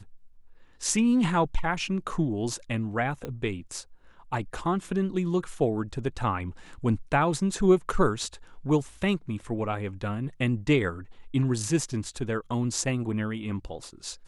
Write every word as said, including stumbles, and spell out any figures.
Seeing how passion cools and wrath abates, I confidently look forward to the time when thousands who have cursed will thank me for what I have done and dared in resistance to their own sanguinary impulses.